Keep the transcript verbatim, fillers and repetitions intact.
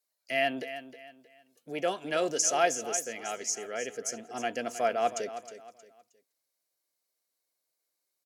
And we don't know the size of this thing, obviously, right, if it's an unidentified object.